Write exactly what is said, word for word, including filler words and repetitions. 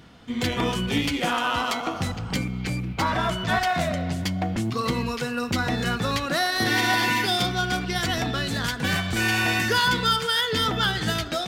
Melodía para usted. Como ven los bailadores, todos lo quieren bailar. Como ven los bailadores.